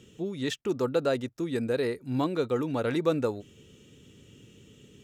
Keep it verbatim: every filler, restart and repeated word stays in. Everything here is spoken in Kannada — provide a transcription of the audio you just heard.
ಎಷ್ಟು ದೊಡ್ಡದಾಗಿತ್ತು ಎಂದರೆ ಮಂಗಗಳು ಮರಳಿ ಬಂದವು.